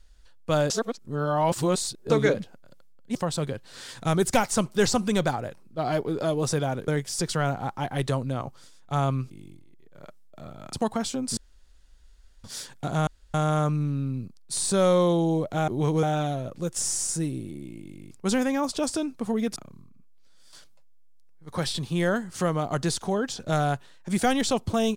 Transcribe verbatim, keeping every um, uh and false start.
But we're all so good. So far, so good. Um, it's got some. There's something about it. I, I will say that. Whether it sticks around, I, I don't know. Um, uh, some more questions. Uh, um. So, uh, uh, let's see. Was there anything else, Justin? Before we get to, um, we have a question here from uh, our Discord. Uh, have you found yourself playing